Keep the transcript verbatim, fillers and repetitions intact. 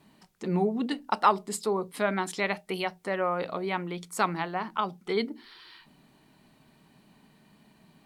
mod att alltid stå upp för mänskliga rättigheter och, och jämlikt samhälle, alltid.